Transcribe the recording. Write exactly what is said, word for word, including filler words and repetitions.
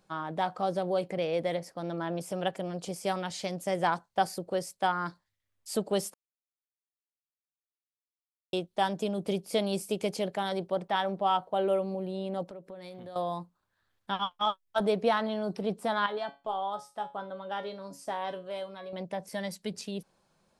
Ah, da cosa vuoi credere, secondo me? Mi sembra che non ci sia una scienza esatta su questa, su questa e tanti nutrizionisti che cercano di portare un po' acqua al loro mulino, proponendo no, dei piani nutrizionali apposta quando magari non serve un'alimentazione specifica.